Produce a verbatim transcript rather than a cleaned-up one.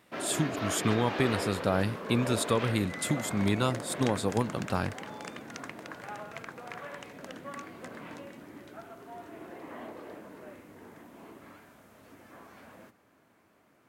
Tusind snore binder sig til dig. Intet stopper helt. Tusind minder snor sig rundt om dig.